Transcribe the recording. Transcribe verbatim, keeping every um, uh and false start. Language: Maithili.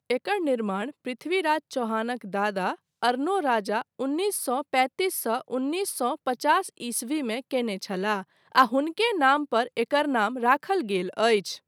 एकर निर्माण पृथ्वीराज चौहानक दादा अर्नोराजा उन्नैस सए पैंतीस सँ उन्नैस सए पचास ईस्वी मे कयने छलाह आ हुनके नाम पर एकर नाम राखल गेल अछि।